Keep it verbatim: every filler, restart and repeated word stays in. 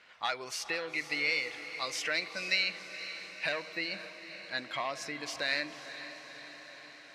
I will still give thee aid. I'll strengthen thee, help thee, and cause thee to stand.